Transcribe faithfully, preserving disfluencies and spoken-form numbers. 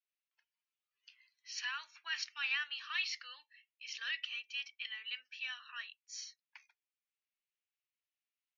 Southwest Miami High School is located in Olympia Heights.